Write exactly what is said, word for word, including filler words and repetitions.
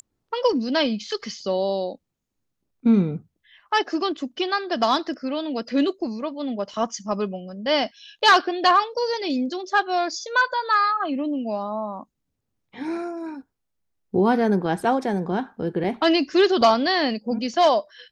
한국 문화에 익숙했어. 응. 아니, 그건 좋긴 한데 나한테 그러는 거야. 대놓고 물어보는 거야. 다 같이 밥을 먹는데. 야, 근데 한국에는 인종차별 심하잖아. 이러는 거야. 뭐 하자는 거야? 싸우자는 거야? 왜 그래? 아니, 그래서 나는 거기서